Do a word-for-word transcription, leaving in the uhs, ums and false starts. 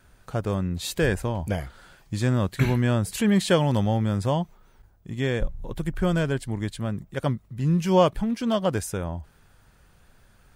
하던 시대에서 네. 이제는 어떻게 보면 스트리밍 시장으로 넘어오면서 이게 어떻게 표현해야 될지 모르겠지만 약간 민주화, 평준화가 됐어요.